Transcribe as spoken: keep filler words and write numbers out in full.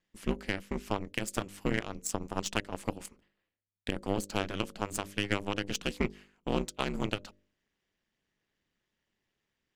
Flughäfen von gestern früh an zum Warnstreik aufgerufen. Der Großteil der Lufthansa-Flieger wurde gestrichen und hundert